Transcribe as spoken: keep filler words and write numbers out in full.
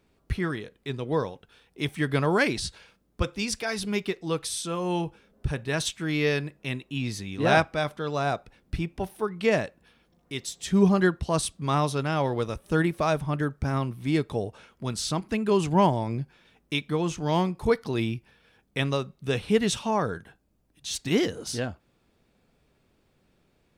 period, in the world if you're going to race. But these guys make it look so pedestrian and easy, yeah. lap after lap. People forget it's two hundred plus miles an hour with a thirty-five hundred pound vehicle. When something goes wrong, it goes wrong quickly, and the, the hit is hard. It just is. Yeah.